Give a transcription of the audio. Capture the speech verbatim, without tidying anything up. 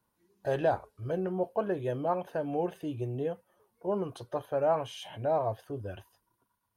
Ala ma nemmuqqel agama tamurt, igenni ur nettaṭṭaf ara cceḥna ɣef tudert.